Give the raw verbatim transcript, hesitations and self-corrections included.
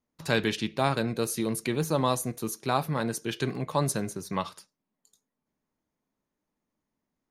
Der Nachteil besteht darin, dass sie uns gewissermaßen zu Sklaven eines bestimmten Konsenses macht.